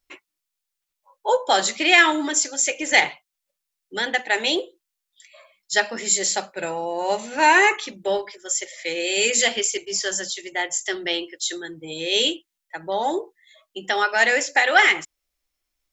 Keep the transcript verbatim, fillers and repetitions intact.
Ou pode criar uma se você quiser. Manda para mim. Já corrigi sua prova, que bom que você fez. Já recebi suas atividades também que eu te mandei, tá bom? Então, agora eu espero essa.